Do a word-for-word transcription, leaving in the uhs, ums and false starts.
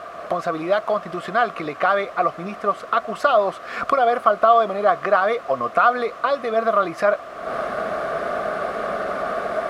responsabilidad constitucional que le cabe a los ministros acusados por haber faltado de manera grave o notable al deber de realizar